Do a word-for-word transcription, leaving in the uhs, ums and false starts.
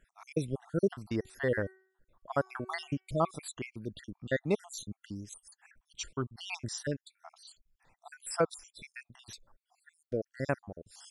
eyes were heard of the affair. On their way, he confiscated the two magnificent beasts which were being sent to us, and substituted these wonderful animals.